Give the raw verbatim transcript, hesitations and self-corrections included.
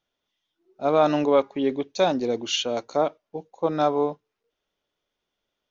abantu ngo bakwiye gutangira gushaka uko nabo